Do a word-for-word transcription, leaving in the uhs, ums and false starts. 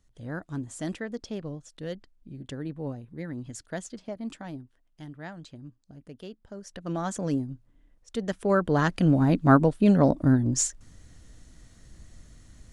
There on the center of the table stood You Dirty Boy, rearing his crested head in triumph, and round him, like the gatepost of a mausoleum, stood the four black and white marble funeral urns.